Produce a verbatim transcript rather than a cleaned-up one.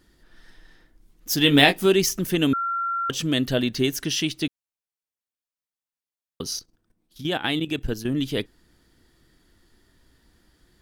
Zu den merkwürdigsten Phänomenen der deutschen Mentalitätsgeschichte aus. Hier einige persönliche Erkenntnisse.